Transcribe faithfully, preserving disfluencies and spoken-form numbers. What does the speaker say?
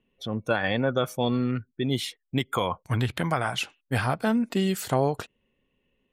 Und der eine davon bin ich, Nico. Und ich bin Balázs. Wir haben die Frau